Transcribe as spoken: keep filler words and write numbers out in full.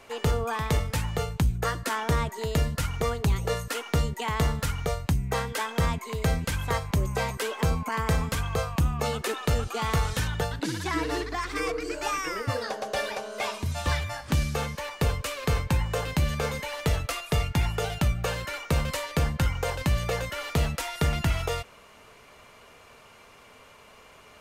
dua, apalagi punya istri tiga, tambah lagi satu jadi empat, hidup juga jadi bahagia.